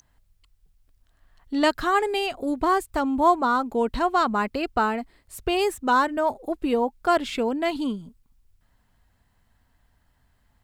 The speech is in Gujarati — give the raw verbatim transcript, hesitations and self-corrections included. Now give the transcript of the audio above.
લખાણને ઊભા સ્તંભોમાં ગોઠવવા માટે પણ સ્પેસબારનો ઉપયોગ કરશો નહીં.